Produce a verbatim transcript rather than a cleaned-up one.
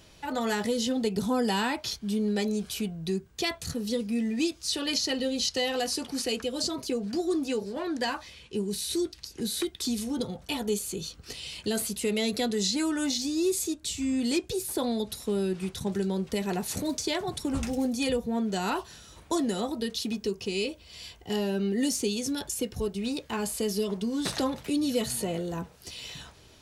Dans la région des Grands Lacs, d'une magnitude de quatre virgule huit sur l'échelle de Richter, la secousse a été ressentie au Burundi, au Rwanda et au Sud, au Sud Kivu en R D C. L'Institut américain de géologie situe l'épicentre du tremblement de terre à la frontière entre le Burundi et le Rwanda, au nord de Cibitoke. Euh, le séisme s'est produit à seize heures douze, temps universel.